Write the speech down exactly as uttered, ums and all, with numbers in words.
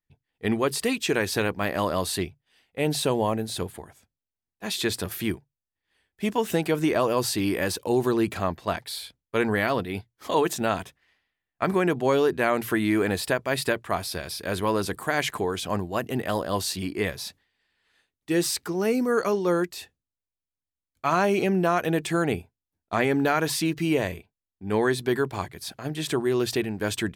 In what state should I set up my L L C? And so on and so forth. That's just a few. People think of the L L C as overly complex, but in reality, oh, it's not. I'm going to boil it down for you in a step-by-step process, as well as a crash course on what an L L C is. Disclaimer alert. I am not an attorney. I am not a C P A, nor is BiggerPockets. I'm just a real estate investor